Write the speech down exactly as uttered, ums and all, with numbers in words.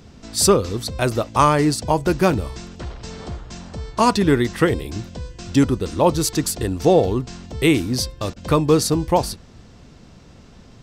serves as the eyes of the gunner. Artillery training, due to the logistics involved, is a cumbersome process.